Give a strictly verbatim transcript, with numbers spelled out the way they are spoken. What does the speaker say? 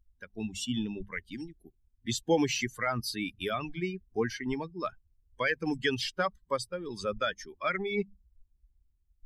такому сильному противнику без помощи Франции и Англии Польша не могла. Поэтому Генштаб поставил задачу армии